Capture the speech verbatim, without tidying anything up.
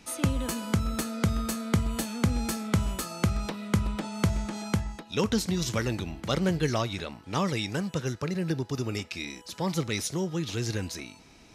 Lotus news வழங்கும் வர்ணங்கள் ஆயிரம் நாளை நண்பகல் பனிரெண்டு முப்பது மணிக்கு sponsor by snow white residency.